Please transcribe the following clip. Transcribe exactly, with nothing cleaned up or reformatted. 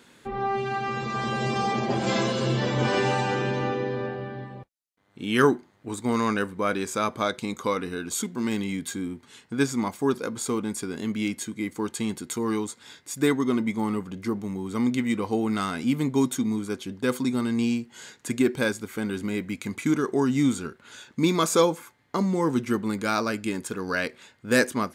Yo, what's going on, everybody? It's iPod King Carter here, the Superman of YouTube, and this is my fourth episode into the N B A two K fourteen tutorials. Today we're going to be going over the dribble moves. I'm going to give you the whole nine, even go-to moves that you're definitely going to need to get past defenders, may it be computer or user. Me, myself, I'm more of a dribbling guy. I like getting to the rack. That's my